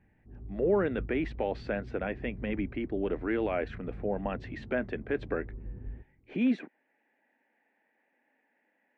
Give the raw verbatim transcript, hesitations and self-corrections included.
more in the baseball sense than I think maybe people would have realized from the four months he spent in Pittsburgh. He's